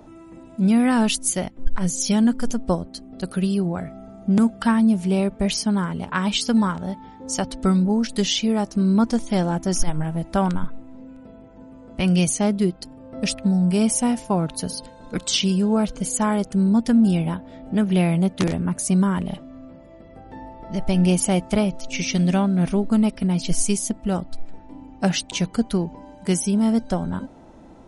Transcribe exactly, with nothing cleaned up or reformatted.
Njëra është se asgjë në këtë botë të krijuar nuk ka një vlerë personale aq të madhe sa të përmbush dëshirat më të thella të zemrave tona. Pengesa e dytë është mungesa e forcës për të shijuar thesaret më të mira në vlerën e tyre maksimale. Dhe pengesa e tretë që qëndron në rrugën e kënaqësisë së plotë është që këtu gëzimeve tona